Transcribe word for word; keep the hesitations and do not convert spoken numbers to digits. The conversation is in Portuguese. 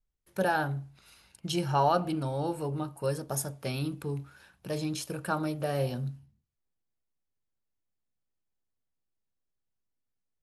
pra, de hobby novo, alguma coisa, passatempo, pra gente trocar uma ideia.